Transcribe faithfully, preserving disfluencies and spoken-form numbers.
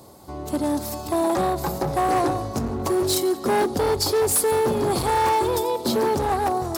रफ्ता रफ्ता तुझको तुझसे है चुरा।